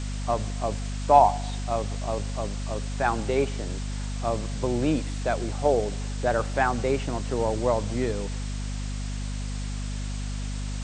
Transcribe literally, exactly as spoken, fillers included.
of, of thoughts, of, of, of, of foundations, of beliefs that we hold that are foundational to our worldview